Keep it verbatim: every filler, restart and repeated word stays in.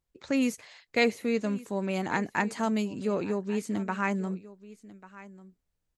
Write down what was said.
please go through them for me and, and, and tell me your, your reasoning behind them.